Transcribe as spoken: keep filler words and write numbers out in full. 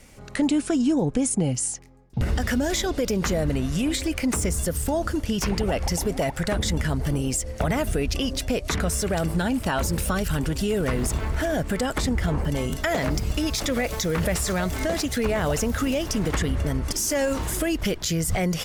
can do for your business. A commercial bid in Germany usually consists of four competing directors with their production companies. On average, each pitch costs around nine thousand five hundred euros per production company. And each director invests around thirty-three hours in creating the treatment. So, free pitches end